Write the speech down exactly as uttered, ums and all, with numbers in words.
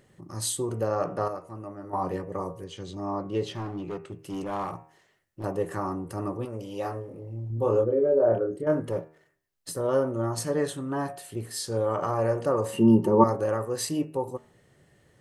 assurda da quando ho memoria proprio, cioè sono dieci anni che tutti la, la decantano, quindi an- boh, dovrei vederlo. Ultimamente sto vedendo una serie su Netflix, ah in realtà l'ho finita, guarda, era così poco